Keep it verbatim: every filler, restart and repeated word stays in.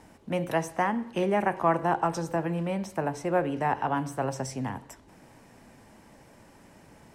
Mentrestant, ella recorda els esdeveniments de la seva vida abans de l'assassinat.